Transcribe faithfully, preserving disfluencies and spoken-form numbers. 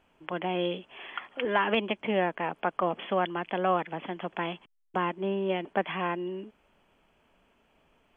บ่ได้ละเว้นจักเทื่อก็ประกอบส่วนมาตลอดว่าซั่นเถาะไปบาดนี้ประธาน